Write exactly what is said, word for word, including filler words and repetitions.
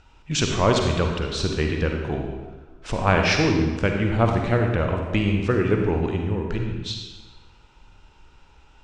You surprise me, Doctor, said Lady Delacour, for I assure you that you have the character of being very liberal in your opinions.